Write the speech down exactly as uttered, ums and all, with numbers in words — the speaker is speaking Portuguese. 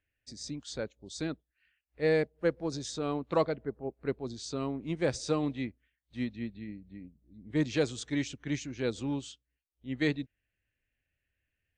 cinco, sete por cento, é preposição, troca de preposição, inversão de, de, de, de, de, em vez de Jesus Cristo, Cristo Jesus, em vez de